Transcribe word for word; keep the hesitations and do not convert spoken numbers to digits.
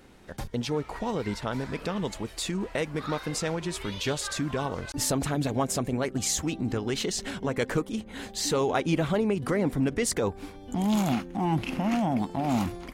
Enjoy quality time at McDonald's with two Egg McMuffin sandwiches for just two dollars. Sometimes I want something lightly sweet and delicious, like a cookie, so I eat a Honey Made Graham from Nabisco. Mmm, mmm, mmm, mmm.